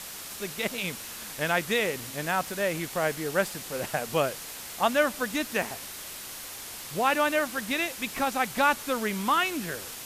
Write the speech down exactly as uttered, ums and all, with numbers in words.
the game. And I did. And now today he'd probably be arrested for that. But I'll never forget that. Why do I never forget it? Because I got the reminder.